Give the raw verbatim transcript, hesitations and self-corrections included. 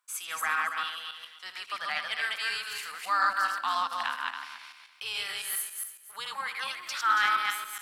see around me, through the people that I've interviewed, through work, through all of that, is when we're in times